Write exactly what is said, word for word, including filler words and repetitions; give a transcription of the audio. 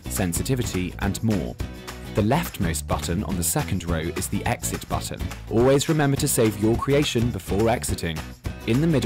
sensitivity, and more. The leftmost button on the second row is the exit button. Always remember to save your creation before exiting. In the middle